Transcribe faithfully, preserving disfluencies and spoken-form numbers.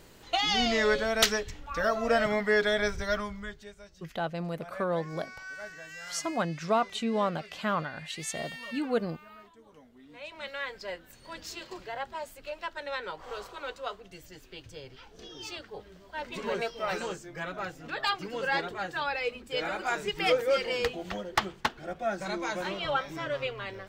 Moved of him with a curled lip. If someone dropped you on the counter, she said, you wouldn't.